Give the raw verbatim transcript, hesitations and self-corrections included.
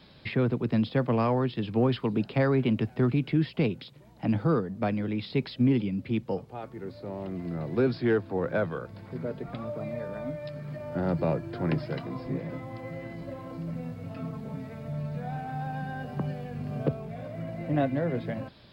show that within several hours his voice will be carried into thirty-two states and heard by nearly six million people. The popular song uh, lives here forever. You're about to come up on air, right? Uh, about twenty seconds, yeah. You're not nervous, right?